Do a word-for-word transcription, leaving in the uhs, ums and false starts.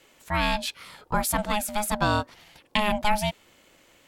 fridge or someplace visible, and there's a